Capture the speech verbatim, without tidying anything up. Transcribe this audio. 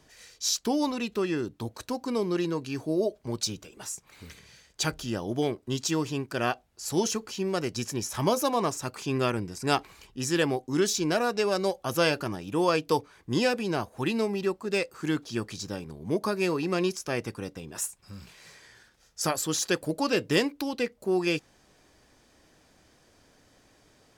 紫桃塗りという独特の塗りの技法を用いています、うん、茶器やお盆、日用品から装飾品まで実に様々な作品があるんですが、いずれも漆ならではの鮮やかな色合いと雅な彫りの魅力で古き良き時代の面影を今に伝えてくれています、うん、さあそしてここで伝統的工芸